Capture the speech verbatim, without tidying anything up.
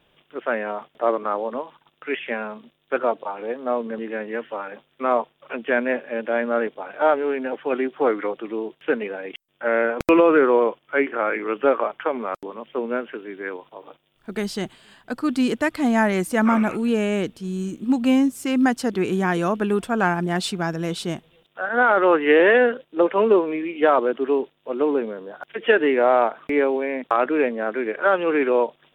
သက်ဆိုင်ရာသာသနာပေါ့နော်ခရစ်ယာန်ဘက်ကပါတယ်နောက်မြေကန်ရက်ပါတယ်နောက်အကျန်တဲ့အဲတိုင်းသားတွေပါတယ်အဲ့အမျိုးတွေနဲ့ဖွဲ့လေးဖွဲ့ပြီးတော့သူတို့စစ်နေတာအဲအခုလို့ဆိုတော့အဲ့ခါ result ကထွက်မလာဘူးနော်စုံစမ်းစစ်ဆေးသေးပေါ့ဟုတ်ကဲ့ဟုတ်ကဲ့ရှင်အခုဒီအသက်ခံရတဲ့ဆရာမနှစ်ဦးရဲ့ဒီမှုကင်းစေးမှတ်ချက်တွေအရာရောဘယ်လိုထွက်လာတာများရှိပါသလဲရှင်အဲ့ဒါတော့ရဲလုံထုံးလုံနည်းရပဲသူတို့လုပ်လိမ့်မယ်များအချက်တွေကဒီအဝင်ဘာတွေ့တယ်ညာတွေ့တယ်အဲ့အမျိုးတွေတော့